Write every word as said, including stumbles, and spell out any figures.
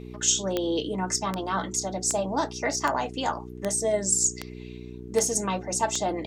actually, you know, expanding out instead of saying, look, here's how I feel. This is, this is my perception.